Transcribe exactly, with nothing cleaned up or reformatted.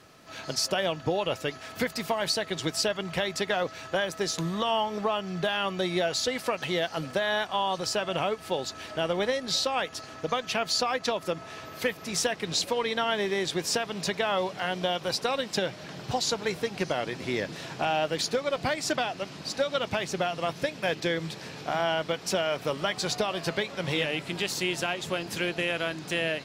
and stay on board, I think. fifty-five seconds with seven K to go. There's this long run down the uh, seafront here, and there are the seven hopefuls. Now, they're within sight. The bunch have sight of them. fifty seconds, forty-nine it is with seven to go, and uh, they're starting to possibly think about it here. Uh, they've still got a pace about them, still got a pace about them. I think they're doomed, uh, but uh, the legs are starting to beat them here. Yeah, you can just see his eyes went through there, and uh,